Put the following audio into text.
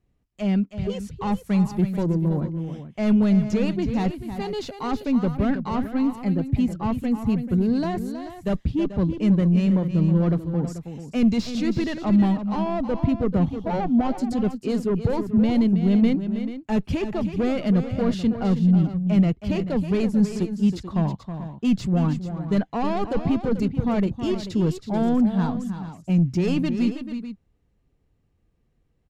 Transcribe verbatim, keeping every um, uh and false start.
and peace offerings before the Lord. And when David had finished offering the burnt offerings and the peace offerings, he blessed the people in the name of the Lord of hosts, and distributed among all the people, the whole multitude of Israel, both men and women, a cake of bread and a portion of meat, and a cake of raisins to each call, each one. Then all the people departed, each to his own house. And David re-